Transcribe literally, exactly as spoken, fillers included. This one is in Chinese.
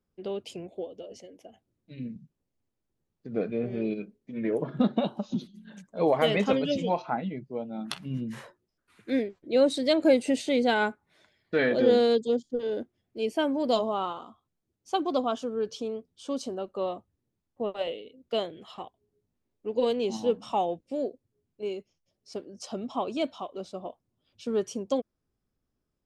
都挺火的现在。嗯，是的，真是顶流。哎，我还没怎么听过韩语歌呢。嗯嗯，你有时间可以去试一下啊。对，或者就是你散步的话，散步的话是不是听抒情的歌会更好？如果你是跑步，哦、你什晨跑、夜跑的时候，是不是听动？